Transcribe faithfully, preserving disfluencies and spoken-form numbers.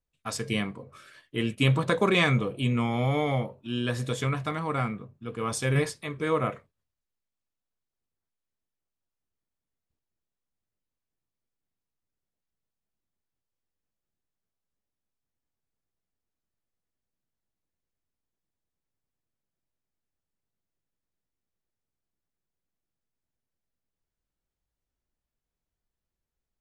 hace tiempo. El tiempo está corriendo y no, la situación no está mejorando. Lo que va a hacer es empeorar.